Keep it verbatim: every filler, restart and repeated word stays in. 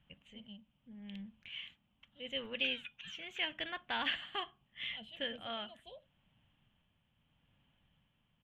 그치. 음. 이제 우리 쉬는 시간 끝났다. 아, 쉬는 시간 어. 끝났어?